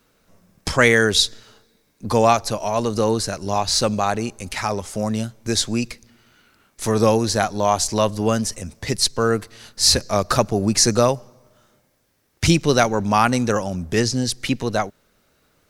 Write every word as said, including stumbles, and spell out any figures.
Prayers go out to all of those that lost somebody in California this week, for those that lost loved ones in Pittsburgh a couple weeks ago, people that were minding their own business, people that